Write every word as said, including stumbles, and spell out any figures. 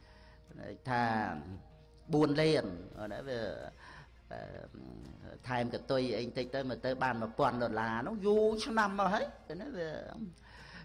thà buồn liền đấy về thay cái tôi anh tích tới mà tới bàn mà toàn đợt là nó du cho năm mà hết cái nó về